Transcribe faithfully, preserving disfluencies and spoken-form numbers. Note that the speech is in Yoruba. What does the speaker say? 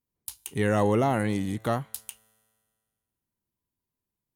Ìràwọ̀ láàrin ìyíká.